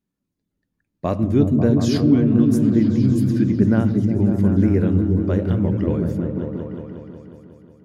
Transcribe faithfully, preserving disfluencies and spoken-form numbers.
Baden-Württembergs Schulen nutzen den Dienst für die Benachrichtigung von Lehrern bei Amokläufen.